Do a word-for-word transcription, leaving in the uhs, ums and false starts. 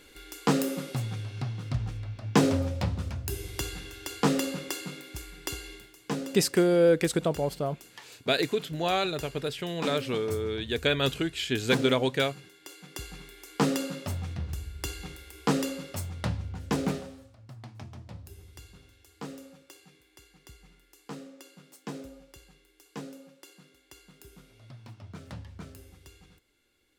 Qu'est-ce que qu'est-ce que t'en penses, toi ? Bah écoute, moi, l'interprétation, là, il y a quand même un truc chez Zach de la Roca.